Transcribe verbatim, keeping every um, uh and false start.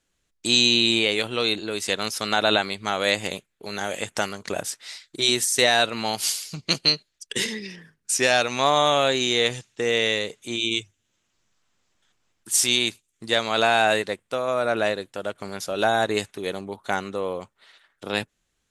y ellos lo, lo hicieron sonar a la misma vez, eh, una vez estando en clase. Y se armó. Se armó y este, y sí, llamó a la directora, la directora comenzó a hablar y estuvieron buscando